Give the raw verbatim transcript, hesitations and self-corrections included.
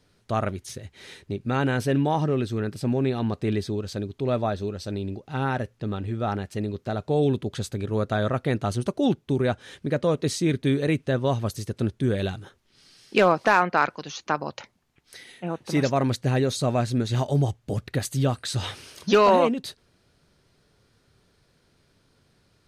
tarvitsee. Niin mä näen sen mahdollisuuden tässä moniammatillisuudessa niin kuin tulevaisuudessa niin, niin kuin äärettömän hyvänä, että se niin kuin täällä koulutuksestakin ruvetaan jo rakentaa sellaista kulttuuria, mikä toivottavasti siirtyy erittäin vahvasti sitten tuonne työelämään. Joo, tämä on tarkoitus ja tavoite. Siitä varmasti tehdään jossain vaiheessa myös ihan oma podcast-jakso. Joo. Mutta hei nyt.